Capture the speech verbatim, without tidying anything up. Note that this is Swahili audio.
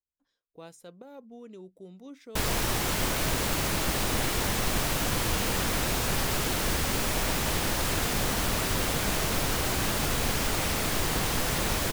kwa sababu ni ukumbusho